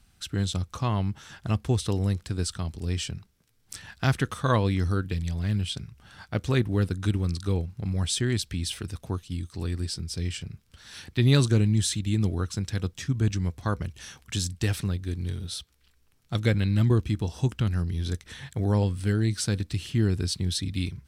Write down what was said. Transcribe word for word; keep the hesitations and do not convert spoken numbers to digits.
experience dot com, and I'll post a link to this compilation. After Carl, you heard Danielle Anderson. I played Where the Good Ones Go, a more serious piece for the quirky ukulele sensation. Danielle's got a new C D in the works entitled Two Bedroom Apartment, which is definitely good news. I've gotten a number of people hooked on her music, and we're all very excited to hear this new C D.